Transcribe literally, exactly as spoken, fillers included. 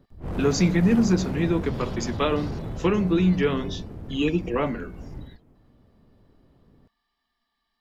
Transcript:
Los ingenieros de sonido que participaron fueron Glyn Johns y Eddie Kramer.